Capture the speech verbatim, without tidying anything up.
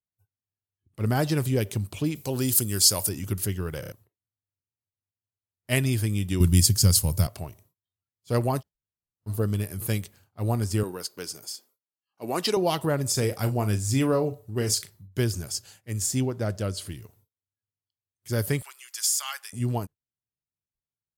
But imagine if you had complete belief in yourself that you could figure it out. Anything you do would be successful at that point. So I want you for a minute and think, I want a zero risk business. I want you to walk around and say, I want a zero risk business, and see what that does for you. Because I think when you decide that you want